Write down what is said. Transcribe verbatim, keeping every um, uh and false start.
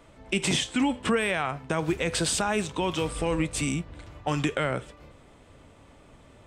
It is through prayer that we exercise God's authority on the earth.